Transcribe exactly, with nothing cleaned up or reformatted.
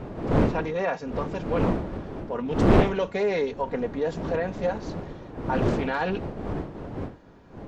usar ideas. Entonces, bueno, por mucho que le bloquee o que le pida sugerencias, al final